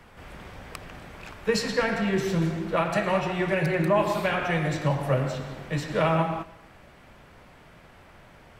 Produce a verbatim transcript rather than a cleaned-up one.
This is going to use some uh, technology you're going to hear lots about during this conference. It's, uh,